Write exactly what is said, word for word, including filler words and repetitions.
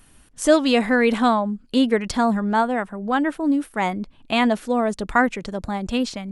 Sylvia hurried home, eager to tell her mother of her wonderful new friend and of Flora's departure to the plantation.